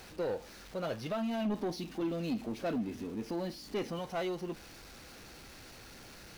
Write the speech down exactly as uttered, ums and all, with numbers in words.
と、こうなんか地盤やごとおしっこ色にこう光るんですよ。で、そうしてその対応する